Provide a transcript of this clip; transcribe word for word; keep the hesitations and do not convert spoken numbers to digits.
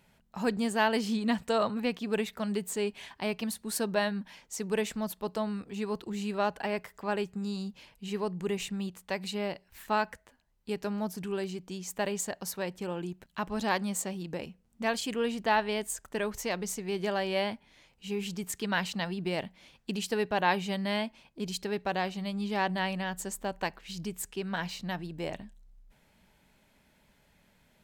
Hodně záleží na tom, v jaký budeš kondici a jakým způsobem si budeš moct potom život užívat a jak kvalitní život budeš mít. Takže fakt je to moc důležitý, starej se o svoje tělo líp a pořádně se hýbej. Další důležitá věc, kterou chci, aby si věděla, je, že vždycky máš na výběr. I když to vypadá, že ne, i když to vypadá, že není žádná jiná cesta, tak vždycky máš na výběr.